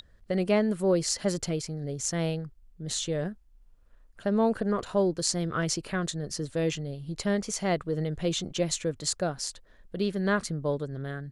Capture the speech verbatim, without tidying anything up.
Then again the voice hesitatingly, saying, "Monsieur?" Clement could not hold the same icy countenance as Virginie. He turned his head with an impatient gesture of disgust, but even that emboldened the man.